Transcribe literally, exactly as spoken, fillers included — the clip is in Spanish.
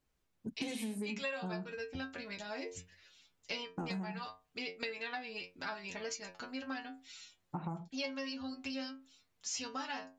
Sí, sí, Y sí. claro, me Ah, acuerdo que la primera vez eh, mi ajá, hermano me, me vine a, la vi- a vivir a la ciudad con mi hermano ajá, y él me dijo un día, Xiomara,